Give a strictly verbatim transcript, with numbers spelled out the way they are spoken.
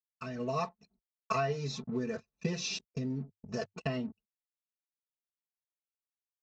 I locked eyes with a fish in the tank.